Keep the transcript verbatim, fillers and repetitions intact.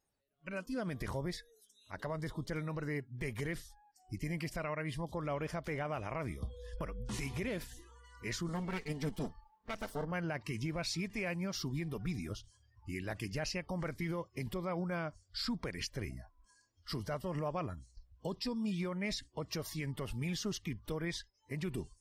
relativamente jóvenes, acaban de escuchar el nombre de De Graaf y tienen que estar ahora mismo con la oreja pegada a la radio. Bueno, De Graaf es un nombre en YouTube, plataforma en la que lleva siete años subiendo vídeos y en la que ya se ha convertido en toda una superestrella. Sus datos lo avalan. ocho millones ochocientos mil suscriptores en YouTube.